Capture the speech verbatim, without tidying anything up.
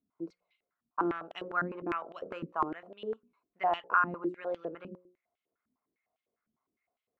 um, and worried about what they thought of me, that I was really limiting